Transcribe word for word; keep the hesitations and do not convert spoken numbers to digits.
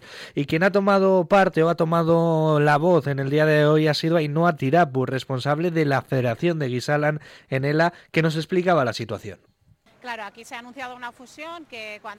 Y quien ha tomado parte o ha tomado la voz en el día de hoy ha sido Ainhoa Tirapu, responsable de la Federación de Gizalan en ELA, que nos explicaba la situación. Claro, aquí se ha anunciado una fusión que